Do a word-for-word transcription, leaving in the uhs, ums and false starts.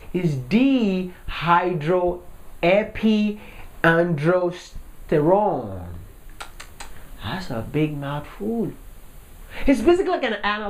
is dehydroepiandrosterone. That's a big mouthful. It's basically like an analog